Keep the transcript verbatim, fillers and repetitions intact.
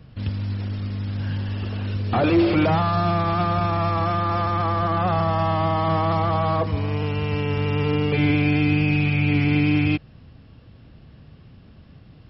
Alif Lam Mim.